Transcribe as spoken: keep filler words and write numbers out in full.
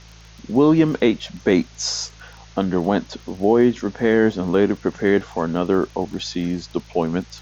"William H. Bates" underwent voyage repairs and later prepared for another overseas deployment.